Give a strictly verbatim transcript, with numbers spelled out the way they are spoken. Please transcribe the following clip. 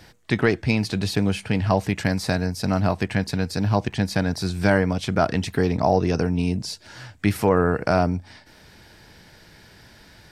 to great pains to distinguish between healthy transcendence and unhealthy transcendence, and healthy transcendence is very much about integrating all the other needs before um,